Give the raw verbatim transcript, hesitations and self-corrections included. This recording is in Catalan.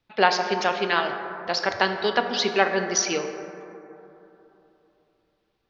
plaça fins al final, descartant tota possible rendició.